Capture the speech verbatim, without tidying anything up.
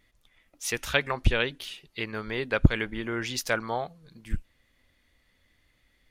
Cette règle empirique est nommée d'après le biologiste allemand du